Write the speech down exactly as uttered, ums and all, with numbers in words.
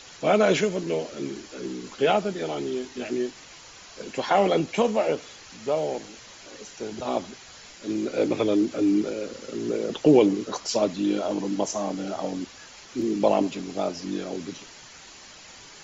وأنا أشوف أنه القيادة الإيرانية يعني تحاول أن تضعف دور استهداف مثلا القوى الاقتصادية أو المصانع أو البرامج الغازية أو